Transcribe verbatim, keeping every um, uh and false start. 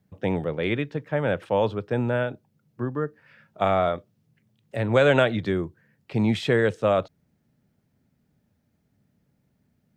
something related to chitin that falls within that rubric? Uh, and whether or not you do, can you share your thoughts